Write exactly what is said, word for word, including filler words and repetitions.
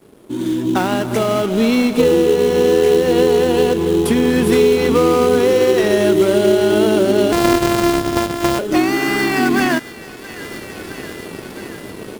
I thought we'd get to see forever,